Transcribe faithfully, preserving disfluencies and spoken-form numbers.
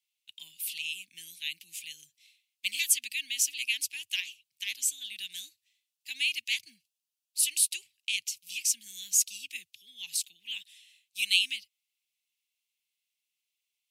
og flage med regnbueflaget. Men her til at begynde med, så vil jeg gerne spørge dig, dig der sidder og lytter med. Kom med i debatten. Synes du, at virksomheder, skibe, broer, skoler, you name it,